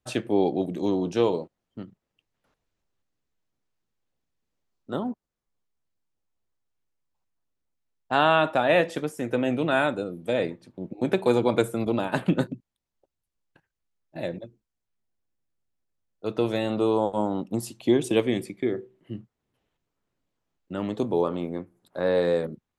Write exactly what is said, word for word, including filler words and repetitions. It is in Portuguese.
Tipo, o, o Joe? Hum. Não? Ah, tá. É, tipo assim, também do nada, velho. Tipo, muita coisa acontecendo do nada. É, mas eu tô vendo um, Insecure. Você já viu Insecure? Hum. Não, muito boa, amiga. É,